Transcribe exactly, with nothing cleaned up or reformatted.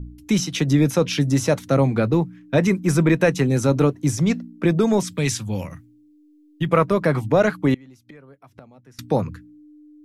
В тысяча девятьсот шестьдесят втором году один изобретательный задрот из МИД придумал Space War. И про то, как в барах появились первые автоматы Spong.